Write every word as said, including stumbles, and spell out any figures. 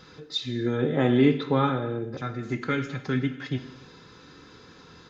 Tu es allé, toi, euh, dans des écoles catholiques primaires